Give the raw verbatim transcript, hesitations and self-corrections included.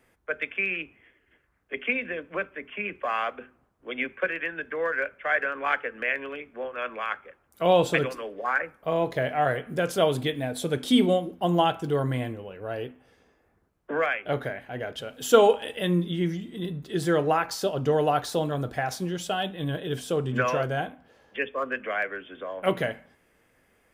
But the key, the key to, with the key fob, when you put it in the door to try to unlock it manually, won't unlock it. Oh, so I don't know why. Oh, okay, all right. That's what I was getting at. So the key won't unlock the door manually, right? Right. Okay, I gotcha. So, and you is there a lock, a door lock cylinder on the passenger side? And if so, did you no, try that? Just on the driver's is all. Okay.